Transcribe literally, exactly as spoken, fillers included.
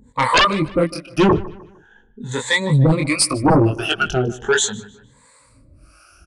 I hardly expected to do it. The thing was done against the will of the hypnotized person.